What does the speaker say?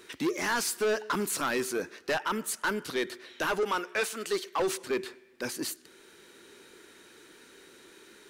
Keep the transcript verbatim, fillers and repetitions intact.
Die erste Amtsreise, der Amtsantritt, da wo man öffentlich auftritt, das ist